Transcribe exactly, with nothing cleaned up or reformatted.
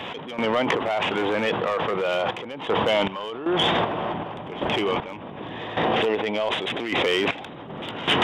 The only run capacitors in it are for the condenser fan motors. There's two of them. Everything else is three-phase.